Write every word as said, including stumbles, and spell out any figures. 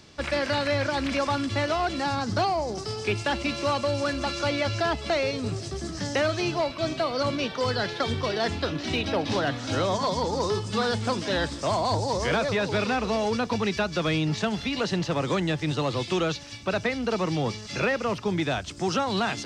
Terra de Radio Barcelona dos, que está situado en la calle Café. Te lo digo con todo mi corazón, corazoncito, corazón, corazón, corazón. Gràcies, Bernardo. Una comunitat de veïns s'enfila sense vergonya fins a les altures per a prendre vermut, rebre els convidats, posar el nas,